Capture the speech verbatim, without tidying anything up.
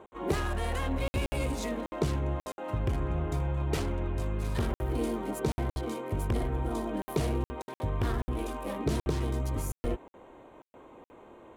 Now that I need you, I feel this magic is never gonna fade. I ain't got nothing to say.